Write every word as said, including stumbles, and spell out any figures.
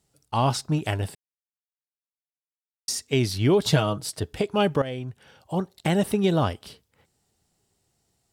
Ask Me Anything. This is your chance to pick my brain on anything you like.